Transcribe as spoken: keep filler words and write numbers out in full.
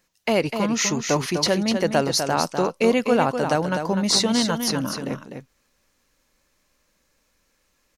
È riconosciuta ufficialmente dallo Stato e regolata da una commissione nazionale.